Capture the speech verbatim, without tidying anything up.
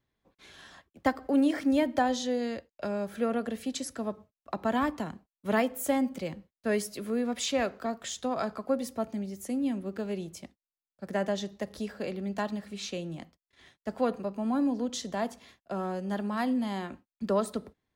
Так у них нет даже э, флюорографического аппарата в райцентре. То есть вы вообще как, что, о какой бесплатной медицине вы говорите, когда даже таких элементарных вещей нет? Так вот, по-моему, лучше дать э, нормальный доступ